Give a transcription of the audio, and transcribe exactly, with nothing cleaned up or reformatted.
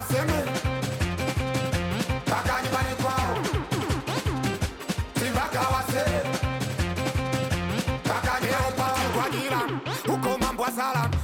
seme baka nyumbani kwao Simba kawase baka nyumbani kwao uko mambo salam